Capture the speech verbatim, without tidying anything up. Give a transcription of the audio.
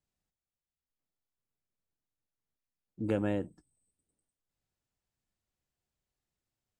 جماد.